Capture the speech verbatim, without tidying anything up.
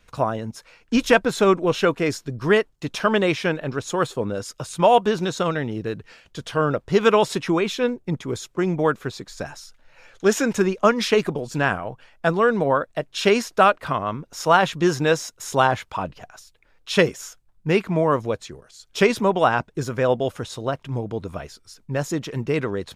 clients. Each episode will showcase the grit, determination, and resourcefulness a small business owner needed to turn a pivotal situation into a springboard for success. Listen to The Unshakables now and learn more at chase.com slash business slash podcast. Chase, make more of what's yours. Chase mobile app is available for select mobile devices. Message and data rates